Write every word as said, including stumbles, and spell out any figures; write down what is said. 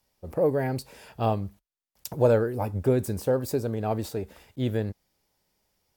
programs, um, whether like goods and services. I mean, obviously, even